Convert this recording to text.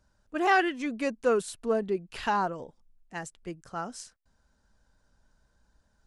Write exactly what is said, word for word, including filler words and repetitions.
"But how did you get those splendid cattle?" asked Big Klaus.